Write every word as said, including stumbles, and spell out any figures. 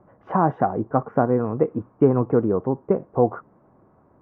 シャーシャー威嚇されるので一定の距離をとって遠く